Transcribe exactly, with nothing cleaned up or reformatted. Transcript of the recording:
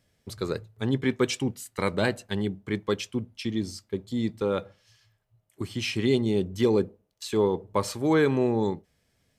сказать, они предпочтут страдать, они предпочтут через какие-то ухищрения делать все по-своему,